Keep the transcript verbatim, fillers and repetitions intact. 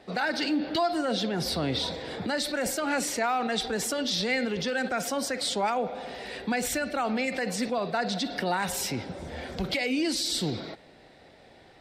Em todas as dimensões, na expressão racial, na expressão de gênero, de orientação sexual, mas centralmente a desigualdade de classe, porque é isso